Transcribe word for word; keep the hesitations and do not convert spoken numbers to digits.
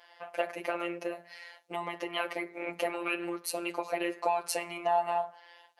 Prácticamente no me tenía que, que mover mucho, ni coger el coche, ni nada.